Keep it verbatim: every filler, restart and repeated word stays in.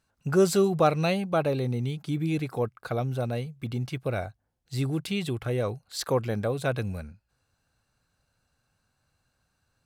गोजौ बारनाय बादायलायनायनि गिबि रिकर्ड खालामजानाय बिदिन्थिफोरा जिगुथि जौथाइआव स्कटलेन्डआव जादोंमोन।